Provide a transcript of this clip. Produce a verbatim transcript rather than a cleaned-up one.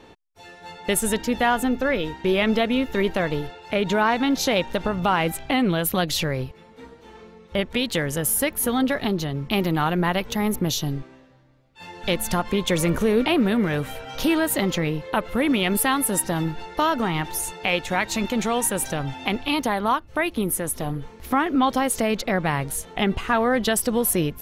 This is a two thousand three B M W three thirty, a drive and shape that provides endless luxury. It features a six-cylinder engine and an automatic transmission. Its top features include a moonroof, keyless entry, a premium sound system, fog lamps, a traction control system, an anti-lock braking system, front multi-stage airbags, and power adjustable seats.